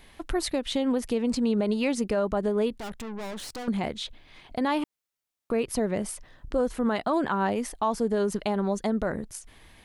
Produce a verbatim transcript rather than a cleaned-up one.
A prescription was given to me many years ago by the late Doctor Walsh Stonehenge, and I have great service, both for my own eyes, also those of animals and birds.